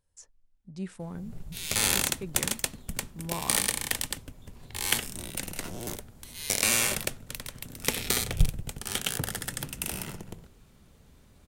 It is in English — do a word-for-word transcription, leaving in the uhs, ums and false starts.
deform, disfigure, mar.